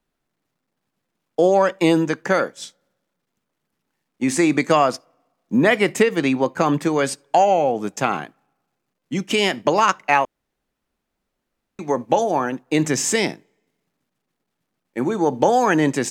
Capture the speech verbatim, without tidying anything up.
or in the curse. You see, because negativity will come to us all the time. You can't block out. We were born into sin. And we were born into